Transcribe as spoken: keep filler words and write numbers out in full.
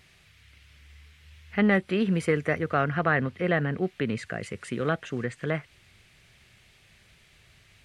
Hän näytti ihmiseltä, joka on havainnut elämän uppiniskaiseksi jo lapsuudesta lähtien.